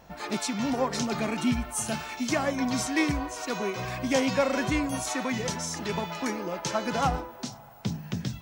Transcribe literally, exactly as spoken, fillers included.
Этим можно гордиться, я и не злился бы, я и гордился бы, если бы было когда.